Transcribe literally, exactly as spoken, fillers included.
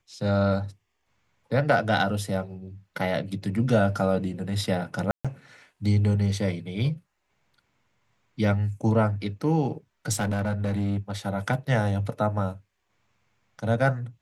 Se ya nggak nggak harus yang kayak gitu juga kalau di Indonesia, karena di Indonesia ini yang kurang itu kesadaran dari masyarakatnya yang pertama. Karena kan